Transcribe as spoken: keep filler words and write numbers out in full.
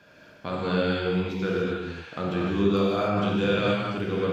pan minister Andrzej Duda, Andrzej Dera, którego